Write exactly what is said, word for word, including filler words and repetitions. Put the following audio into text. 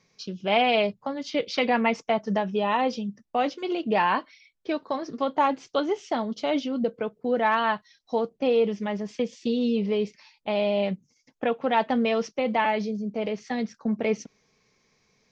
tiver, quando che- chegar mais perto da viagem, tu pode me ligar que eu cons- vou estar à disposição. Te ajuda a procurar roteiros mais acessíveis, é, procurar também hospedagens interessantes com preço